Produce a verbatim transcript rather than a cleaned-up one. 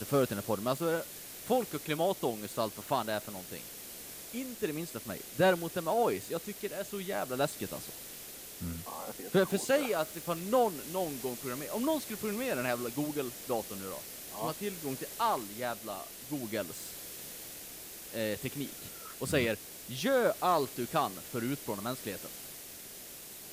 förut i den podden. Men alltså, folk och klimatångest och allt vad fan det är för någonting. Inte det minsta för mig. Däremot det med A I, jag tycker det är så jävla läskigt alltså. Mm. För, för säg att ifall någon någon gång programmerar, om någon skulle programmera den här jävla Google-datorn nu då, ja. Som har tillgång till all jävla Googles eh, teknik och säger, gör allt du kan för att utplåna mänskligheten.